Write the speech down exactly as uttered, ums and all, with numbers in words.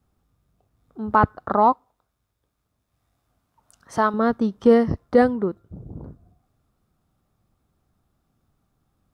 empat rock sama tiga dangdut.